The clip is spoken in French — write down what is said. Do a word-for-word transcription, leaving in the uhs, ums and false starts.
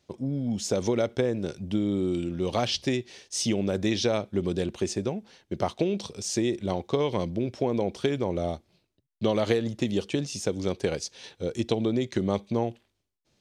où ça vaut la peine de le racheter si on a déjà le modèle précédent. Mais par contre, c'est là encore un bon point d'entrée dans la, dans la réalité virtuelle si ça vous intéresse. Euh, étant donné que maintenant,